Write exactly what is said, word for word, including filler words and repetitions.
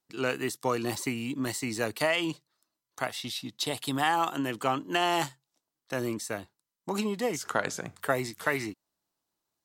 look, this boy Messi, Messi's okay. Perhaps you should check him out. And they've gone, nah, don't think so. What can you do? It's crazy. Crazy, crazy.